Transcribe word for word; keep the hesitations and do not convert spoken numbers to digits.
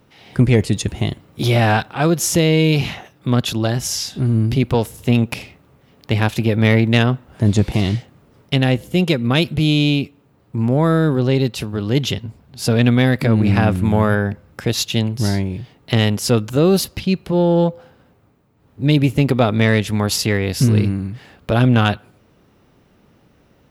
compared to Japan? Yeah, I would say much less. Mm. People think they have to get married now than Japan. And I think it might be more related to religion. So in America, mm. we have more Christians. Right. And so those people maybe think about marriage more seriously. Mm. But I'm not